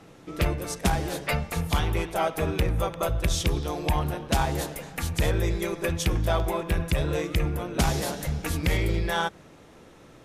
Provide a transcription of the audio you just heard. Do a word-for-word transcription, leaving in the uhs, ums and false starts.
To the sky, find it hard to live, but the shoe don't wanna die. Telling you the truth, I wouldn't tell you a liar. It may not